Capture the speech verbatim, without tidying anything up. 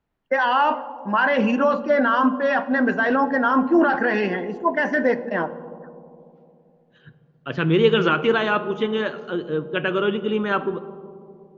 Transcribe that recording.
कि आप हमारे हीरोज के नाम पे अपने मिसाइलों के नाम क्यों रख रहे हैं, इसको कैसे देखते हैं आप? अच्छा, मेरी अगर जाती राय आप पूछेंगे कैटेगोरिकली मैं आपको